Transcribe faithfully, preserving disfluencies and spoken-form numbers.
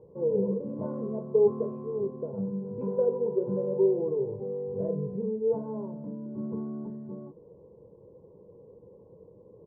Oh, rimani a bocca asciutta, ti saluto e me ne volo, ben più in là.